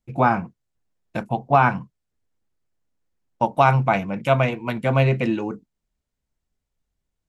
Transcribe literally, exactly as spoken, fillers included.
กว้างแต่พอกว้างพอกว้างไปมันก็ไม่มันก็ไม่ได้เป็นรูท